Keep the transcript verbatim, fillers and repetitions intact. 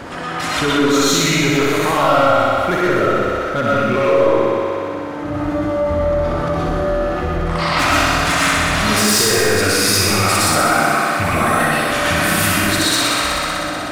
till the seed of the fire flicker and glow.